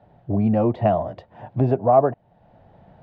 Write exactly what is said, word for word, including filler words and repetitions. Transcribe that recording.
We know talent. Visit Robert